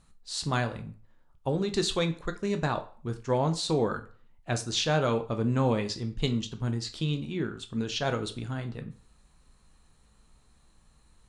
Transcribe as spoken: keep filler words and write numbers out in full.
smiling, only to swing quickly about with drawn sword as the shadow of a noise impinged upon his keen ears from the shadows behind him.